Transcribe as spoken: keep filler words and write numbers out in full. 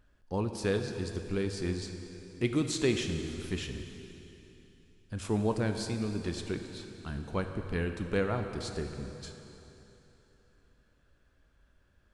All it says is the place is a good station for fishing. And from what I have seen of the district, I am quite prepared to bear out this statement.